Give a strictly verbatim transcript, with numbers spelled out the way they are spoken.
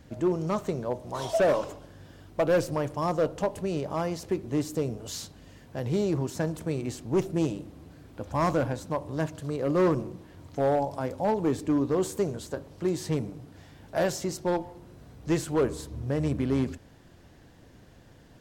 do nothing of myself, but as my Father taught me, I speak these things, and he who sent me is with me. The Father has not left me alone, for I always do those things that please him. As he spoke these words, many believed.